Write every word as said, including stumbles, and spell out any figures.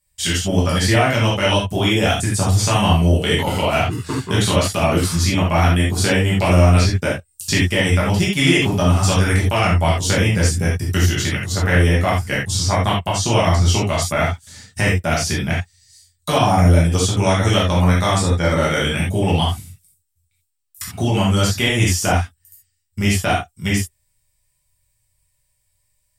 muuta, niin siinä aika nopea loppuu idea, että sit se on se sama movie koko ajan. Yksi vastaa yksi, niin siinä on vähän niin kuin se ei niin paljon aina sitten siitä kehitä. Mutta hikiliikuntanahan se on tietenkin parempaa, kun se intensiteetti pysyy siinä, kun se peli ei katkee, kun sä saat nappaa suoraan sen sukasta ja heittää sinne kaarelle. Niin tuossa on kyllä aika hyvä tommoinen kansanterveydellinen kulma. Kulma myös kehissä, mistä, mistä